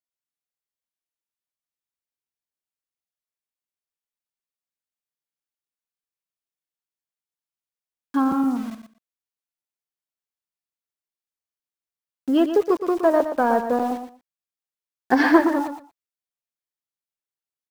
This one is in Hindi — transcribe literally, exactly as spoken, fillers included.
हाँ। ये तो कितनी गलत बात है।